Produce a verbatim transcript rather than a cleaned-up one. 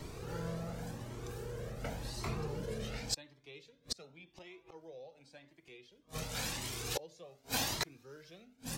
Sanctification. So we play a role in sanctification. Also, conversion